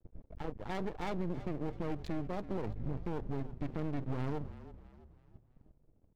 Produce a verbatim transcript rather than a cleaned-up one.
I, I, I didn't think we played too badly. I thought we defended well.